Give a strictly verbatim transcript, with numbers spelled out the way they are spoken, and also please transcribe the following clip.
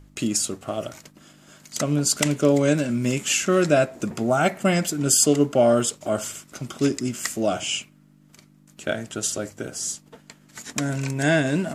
piece or product. So I'm just going to go in and make sure that the black ramps and the silver bars are f completely flush. Okay, just like this. And then